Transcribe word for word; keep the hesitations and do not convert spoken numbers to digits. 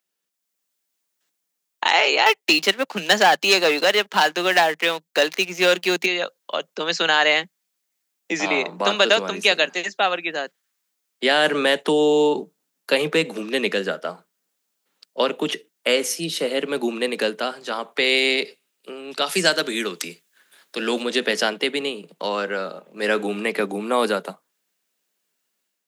अरे यार टीचर पे खुन्नस आती है कभी कभी जब फालतू को डांट रहे हो, गलती किसी और की होती है और तुम्हें सुना रहे हैं, इसलिए हाँ, तुम बताओ तो तुम क्या करते इस पावर के साथ? यार मैं तो कहीं पे घूमने निकल जाता और कुछ ऐसी शहर में घूमने निकलता जहाँ पे काफी ज्यादा भीड़ होती है, तो लोग मुझे पहचानते भी नहीं और मेरा घूमने का घूमना हो जाता।